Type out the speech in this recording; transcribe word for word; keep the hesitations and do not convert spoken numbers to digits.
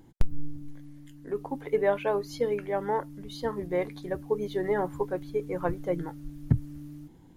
Le couple hébergea aussi régulièrement Lucien Rubel qui l'approvisionnait en faux papiers et ravitaillement.